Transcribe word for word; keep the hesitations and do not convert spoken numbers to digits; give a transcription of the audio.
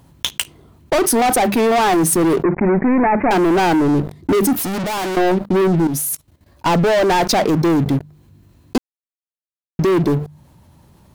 Otu nwatakịrị nwaanyị sere okirikiri na-acha anụnụ anụnụ n'etiti ibe anọ Nimbus abụọ na-acha edo edo.